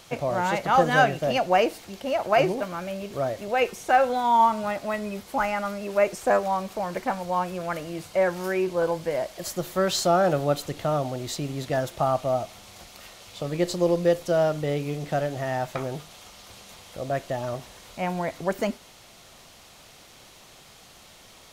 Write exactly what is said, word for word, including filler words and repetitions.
parts. Right. Oh no, you can't waste. You can't waste mm-hmm. them. I mean, you, right. you wait so long when when you plant them. You wait so long for them to come along. You want to use every little bit. It's the first sign of what's to come when you see these guys pop up. So if it gets a little bit uh, big, you can cut it in half and then go back down. And we're we're thinking.